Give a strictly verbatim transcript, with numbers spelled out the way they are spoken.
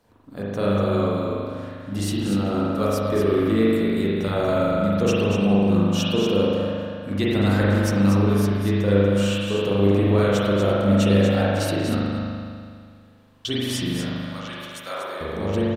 Это действительно двадцать первый век, и это не то, что модно, что-то где-то находиться на улице, где-то что-то выпивая, что-то отмечая, а действительно жить в себе, жить в здоровье, жить